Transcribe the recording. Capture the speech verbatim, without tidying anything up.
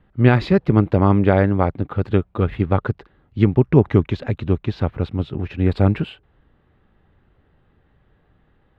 مےٚ آسیا تِمن تمام جاین واتنہٕ خٲطرٕ کٲفی وقت یِم بہٕ ٹوکیو کِس اکہِ دۄہ کِس سفرس منز وُچھُن یژھان چھُس؟